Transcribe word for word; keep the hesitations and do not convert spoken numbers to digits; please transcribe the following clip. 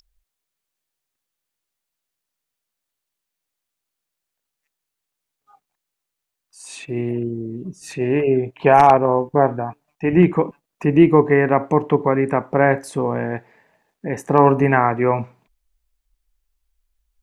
Sì, sì, chiaro. Guarda, ti dico, ti dico che il rapporto qualità-prezzo è, è straordinario.